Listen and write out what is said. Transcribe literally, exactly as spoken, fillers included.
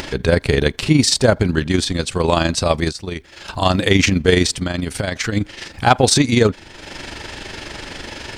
a decade, a key step in reducing its reliance, obviously, on Asian-based manufacturing. Apple C E O